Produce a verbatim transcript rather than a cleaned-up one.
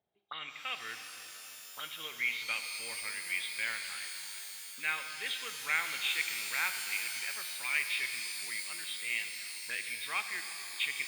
uncovered until it reached about four hundred degrees Fahrenheit. Now, this would brown the chicken rapidly, and if you've ever fried chicken before, you understand that if you drop your chicken